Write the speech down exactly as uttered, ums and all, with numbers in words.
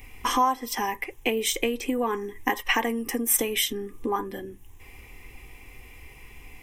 Heart attack, aged eighty-one, at Paddington Station, London.